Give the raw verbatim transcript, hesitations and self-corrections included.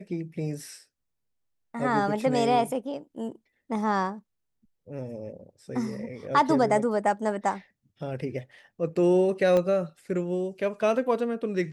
कि प्लीज अभी हाँ कुछ मतलब मेरा नहीं। ऐसा कि न- हाँ। हाँ, सही है हाँ तू फिर। बता, तू बता, अपना बता। हाँ ठीक है। और तो क्या होता फिर, वो क्या कहाँ तक पहुंचा मैं, तुमने देख